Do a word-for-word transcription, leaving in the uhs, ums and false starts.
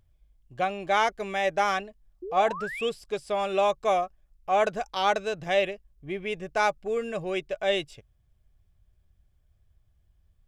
गङ्गाक मैदान अर्ध शुष्क सँ लऽ कऽ अर्ध आर्द्र धरि विविधतापूर्ण होइत अछि।